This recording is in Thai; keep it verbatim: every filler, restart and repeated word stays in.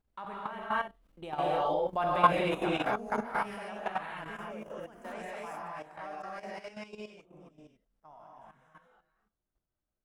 เอาเป็นว่าเดี๋ยวบอลไปคุยกับกับใครแล้วกันที่ทุกคนจะได้สบายใจแล้วจะได้ไม่ต่อ